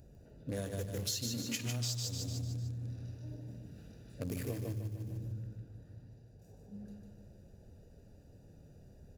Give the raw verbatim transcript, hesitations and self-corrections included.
Mějte prosím účast, abychom